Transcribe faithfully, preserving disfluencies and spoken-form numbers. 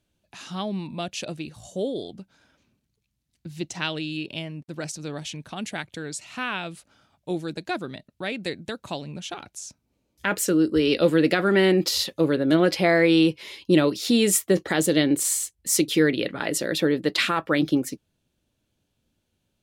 how much of a hold Vitaly and the rest of the Russian contractors have over the government, right? They're, they're calling the shots. Absolutely. Over the government, over the military. You know, he's the president's security advisor, sort of the top ranking security